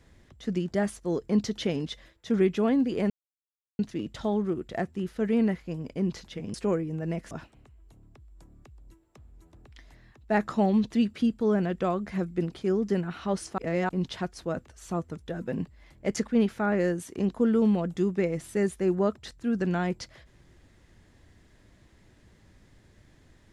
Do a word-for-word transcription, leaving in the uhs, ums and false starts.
to the Dasville interchange to rejoin the N three toll route at the Vereeniging interchange. Story in the next one. Back home, three people and a dog have been killed in a house fire in Chatsworth, south of Durban. eThekwini Fires in Nkulumo Dube says they worked through the night